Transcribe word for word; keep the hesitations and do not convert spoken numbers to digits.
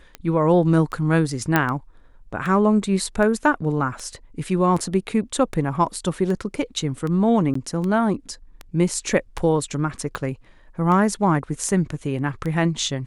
You are all milk and roses now, but how long do you suppose that will last, if you are to be cooped up in a hot, stuffy little kitchen from morning till night?" Miss Tripp paused dramatically, her eyes wide with sympathy and apprehension.